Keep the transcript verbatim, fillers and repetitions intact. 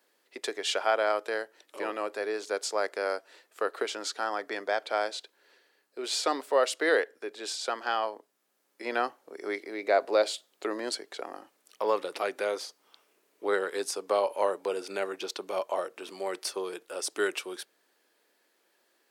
He took his shahada out there. If you oh. don't know what that is, that's like uh, for a Christian, it's kind of like being baptized. It was something for our spirit that just somehow, you know, we we got blessed through music somehow. I love that. Like that's where it's about art, but it's never just about art. There's more to it, a spiritual experience.